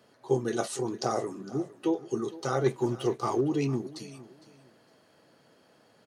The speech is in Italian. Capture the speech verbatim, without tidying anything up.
come l'affrontare un lutto o lottare contro paure inutili.